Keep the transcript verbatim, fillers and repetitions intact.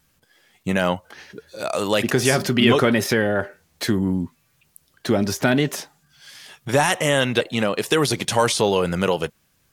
You know, uh, like because you have to be mo- a connoisseur to to understand it. That and, you know, if there was a guitar solo in the middle of it,